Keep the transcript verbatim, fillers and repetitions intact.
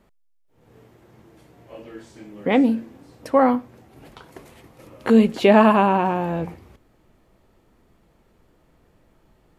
Other similar Remy, things. Twirl. Good job.